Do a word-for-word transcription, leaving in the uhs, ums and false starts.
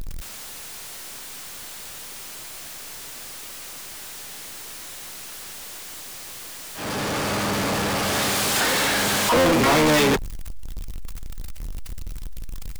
My name